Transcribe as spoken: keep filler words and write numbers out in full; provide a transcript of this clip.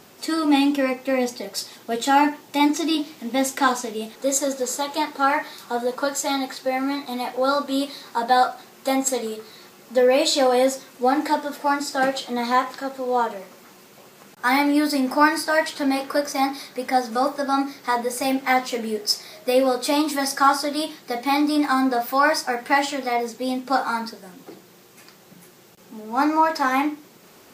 two main characteristics, which are density and viscosity. This is the second part of the quicksand experiment, and it will be about density. The ratio is one cup of cornstarch and a half cup of water. I am using cornstarch to make quicksand because both of them have the same attributes. They will change viscosity depending on the force or pressure that is being put onto them. One more time.